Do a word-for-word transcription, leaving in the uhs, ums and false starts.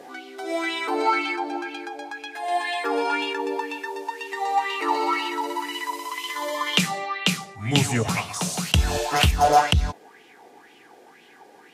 Move your house.